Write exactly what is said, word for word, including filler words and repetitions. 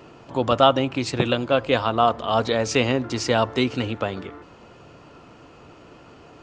आपको बता दें कि श्रीलंका के हालात आज ऐसे हैं जिसे आप देख नहीं पाएंगे।